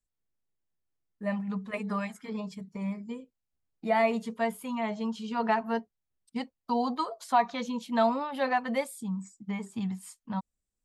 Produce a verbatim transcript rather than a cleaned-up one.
Lembro do Play dois que a gente teve. E aí, tipo assim, a gente jogava de tudo, só que a gente não jogava The Sims, The Sims, não.